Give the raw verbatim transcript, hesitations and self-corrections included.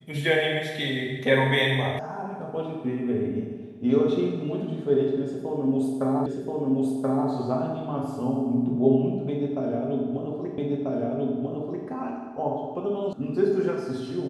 Os de animes que, que eram bem animados. Caraca, pode crer, velho. E eu achei muito diferente que você falou, me mostrar, você falou, me mostrar, usar a animação muito boa, muito bem detalhado. Mano, eu falei bem detalhado. Mano, eu falei, cara, ó, não sei se tu já assistiu.